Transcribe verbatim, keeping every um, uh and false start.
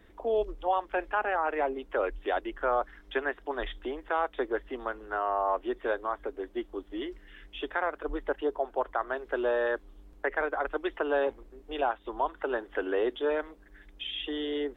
cu o amprentare a realității, adică ce ne spune știința, ce găsim în uh, viețile noastre de zi cu zi și care ar trebui să fie comportamentele pe care ar trebui să le, ni le asumăm, să le înțelegem și